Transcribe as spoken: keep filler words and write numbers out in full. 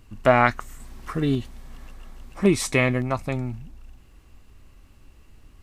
back, pretty, pretty standard, nothing